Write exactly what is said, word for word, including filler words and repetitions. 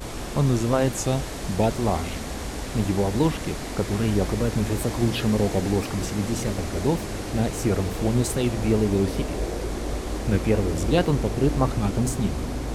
Он называется Bad Lush. На его обложке, которая якобы относится к лучшим рок-обложкам семидесятых годов, на сером фоне стоит белый велосипед. На первый взгляд он покрыт мохнатым снегом.